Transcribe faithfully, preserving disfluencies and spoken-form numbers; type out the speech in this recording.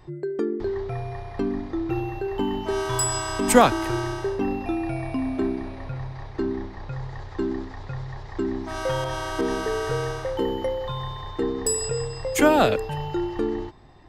Truck. Truck.